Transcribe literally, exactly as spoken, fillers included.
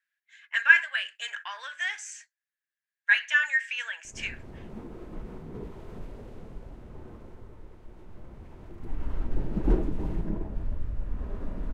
And by the way, in all of this, write down your feelings too.